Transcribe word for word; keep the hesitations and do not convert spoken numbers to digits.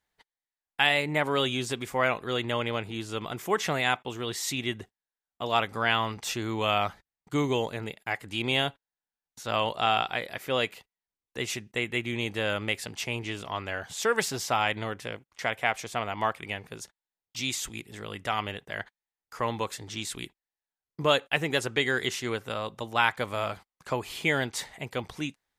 I never really used it before. I don't really know anyone who uses them. Unfortunately, Apple's really ceded a lot of ground to uh, Google in the academia. So uh, I, I feel like they should they, they do need to make some changes on their services side in order to try to capture some of that market again, because G Suite is really dominant there, Chromebooks and G Suite. But I think that's a bigger issue with the the lack of a coherent and complete